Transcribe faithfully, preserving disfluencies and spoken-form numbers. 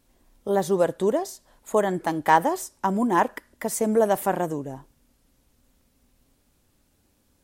Les obertures foren tancades amb un arc que sembla de ferradura.